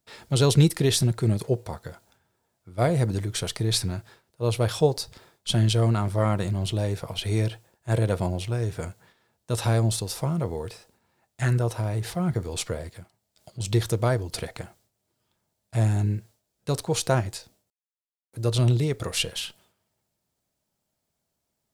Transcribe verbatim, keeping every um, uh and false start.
Maar zelfs niet-christenen kunnen het oppakken. Wij hebben de luxe als christenen dat als wij God, zijn Zoon, aanvaarden in ons leven als Heer en Redder van ons leven, dat Hij ons tot Vader wordt en dat Hij vaker wil spreken, ons dichterbij wil trekken. En dat kost tijd. Dat is een leerproces.